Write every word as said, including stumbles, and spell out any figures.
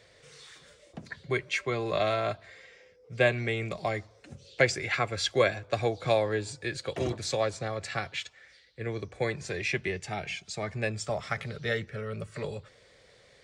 which will uh, then mean that I basically have a square. The whole car is, it's got all the sides now attached in all the points that it should be attached, so I can then start hacking at the A-pillar and the floor.